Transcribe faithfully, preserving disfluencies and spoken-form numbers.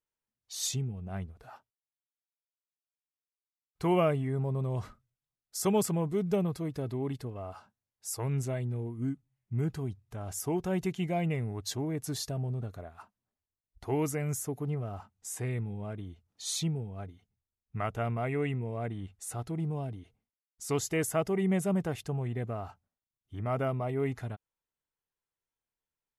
死もないのだ。とはいうものの、そもそもブッダの説いた道理とは、存在の有、無といった相対的概念を超越したものだから、当然そこには生もあり、死もあり、また迷いもあり、悟りもあり、そして悟り目覚めた人もいれば、未だ迷いから